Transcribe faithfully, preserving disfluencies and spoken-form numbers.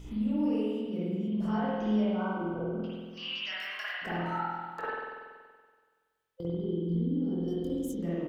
ಯುಎಇಯಲ್ಲಿ ಭಾರತೀಯ ನಾವಿಕರು ನೀಡಿದ ಬೆಂಬಲಕ್ಕೆ ಧನ್ಯವಾದ ತಿಳಿಸಿದರು.